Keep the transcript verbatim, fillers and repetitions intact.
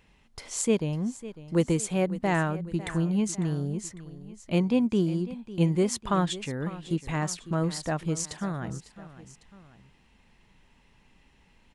sitting with his head bowed between his knees, and indeed, in this posture he passed most of his time.